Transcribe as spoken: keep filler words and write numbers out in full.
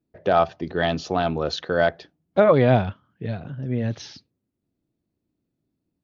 off the Grand Slam list, correct? Oh yeah, yeah. I mean, it's